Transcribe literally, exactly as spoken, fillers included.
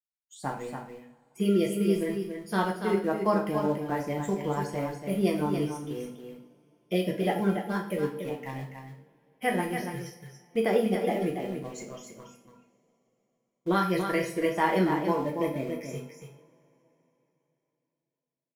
sarja. Tim ja Steven saavat tyytyä korkealuokkaiseen suklaaseen ja hienoon viskiin. Eikö pidä unohtaa Erikkiäkään? Herran jäsenis, mitä ihmettä Erikki voisi ostaa? Lahjastressi vetää Emman polvet veteliksi.